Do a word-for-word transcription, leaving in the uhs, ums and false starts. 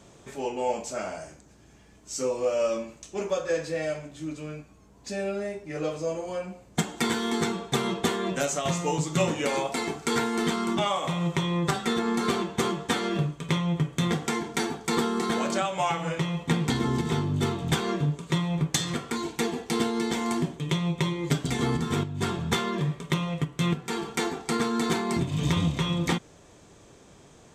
for a long time. So, um, what about that jam you was doing? Your Love Is on the One? That's how it's supposed to go, y'all. Uh. Watch out, Marvin.